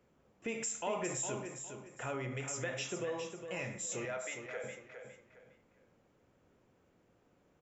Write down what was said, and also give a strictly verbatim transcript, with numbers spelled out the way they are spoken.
Pig's organ soup, curry mixed vegetable, and soya bean curry.